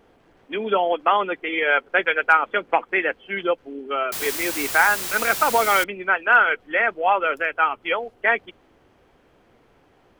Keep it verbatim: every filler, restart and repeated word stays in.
Nous, là, on demande là, qu'il y ait euh, peut-être une attention portée là-dessus là, pour euh, prévenir des fans. J'aimerais ça avoir un, minimalement un plan, voir leurs intentions. Quand ils